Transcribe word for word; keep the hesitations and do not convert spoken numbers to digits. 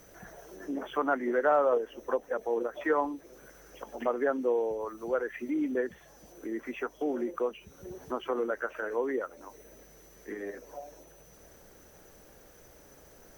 una zona liberada de su propia población, bombardeando lugares civiles, edificios públicos, no solo la Casa de Gobierno. Eh,